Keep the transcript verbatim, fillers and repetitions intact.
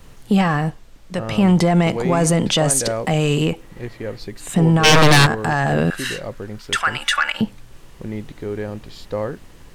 Yeah, the um, pandemic the wasn't just a if you have phenomena of twenty twenty. We need to go down to start.